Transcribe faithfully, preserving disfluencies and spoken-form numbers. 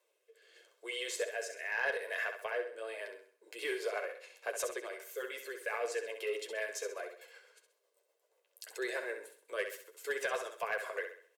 We used it as an ad, and it had five million views on it. Had something like thirty-three thousand engagements and like three hundred, like three thousand five hundred